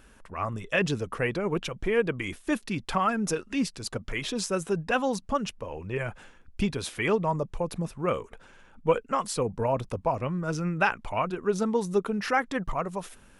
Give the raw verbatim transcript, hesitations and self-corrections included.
Round the edge of the crater, which appeared to be fifty times at least as capacious as the Devil's Punch Bowl near Petersfield on the Portsmouth Road, but not so broad at the bottom, as in that part it resembles the contracted part of a